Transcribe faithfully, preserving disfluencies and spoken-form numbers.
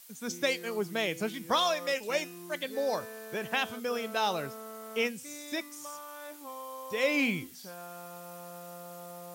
since the statement was made. So she probably made way freaking more than half a million dollars in six days.